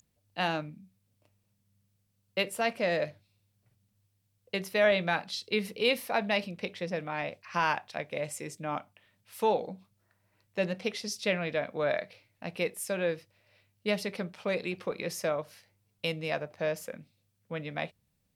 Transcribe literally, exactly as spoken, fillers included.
um, it's like a, it's very much, if, if I'm making pictures and my heart, I guess, is not full, then the pictures generally don't work. Like it's sort of, you have to completely put yourself in the other person when you make